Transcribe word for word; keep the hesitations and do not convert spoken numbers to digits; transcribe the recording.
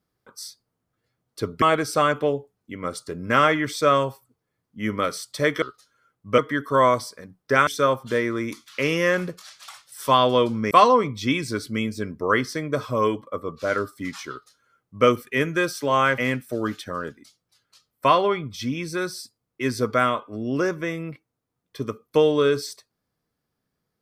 To be my disciple, you must deny yourself, you must take up your cross and die yourself daily and follow me. Following Jesus means embracing the hope of a better future, both in this life and for eternity. Following Jesus is about living to the fullest